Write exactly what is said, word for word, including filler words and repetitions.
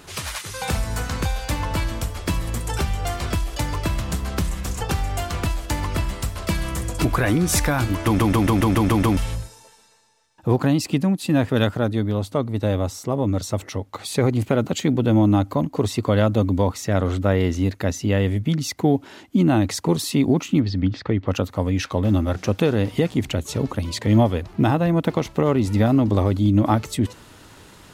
Українська дум-дум-дум-дум-дум-дум-дум. В українській думці на хвилях Радіо Білосток вітає вас Славомир Савчук. Сьогодні в передачі будемо на конкурсі колядок «Бог ся рождає, зірка сіяє в Більську» і на екскурсії учнів з Більської початкової школи номер чотири, які вчаться української мови. Нагадаємо також про різдвяну благодійну акцію